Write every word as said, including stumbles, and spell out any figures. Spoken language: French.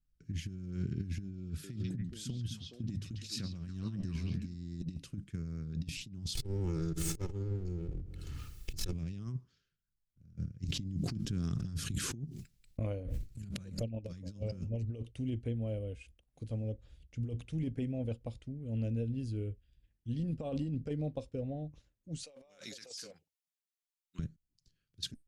je, je fais une coupe sombre sur des trucs qui servent à rien, des gens, des, des trucs, euh, des financements euh, euh, qui servent à rien euh, et qui nous coûtent un, un fric faux. Ouais. Par exemple, par exemple ouais, moi je bloque tous les paiements. Ouais, ouais, je suis totalement d'accord. Tu bloques tous les paiements vers partout et on analyse euh, ligne par ligne, paiement par paiement, où ça va. Exactement. Ça ouais. Parce que